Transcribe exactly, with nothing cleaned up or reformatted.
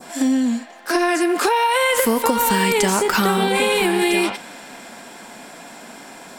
Vocal Fight dot com